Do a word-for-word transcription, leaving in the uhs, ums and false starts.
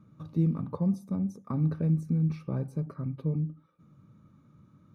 dem an Konstanz angrenzenden Schweizer Kanton